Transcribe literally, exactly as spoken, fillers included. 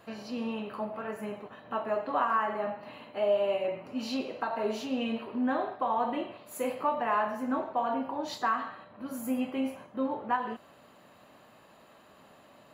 higiene, como por exemplo papel toalha, é, papel higiênico, não podem ser cobrados e não podem constar dos itens do, da lista.